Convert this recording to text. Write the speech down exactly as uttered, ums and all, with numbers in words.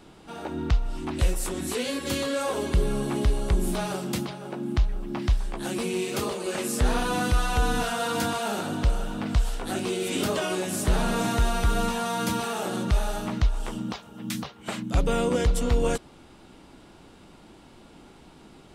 Baba wetu